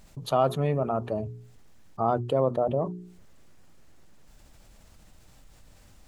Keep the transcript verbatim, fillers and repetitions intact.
छाछ में ही बनाते हैं। हाँ, क्या बता रहे हो?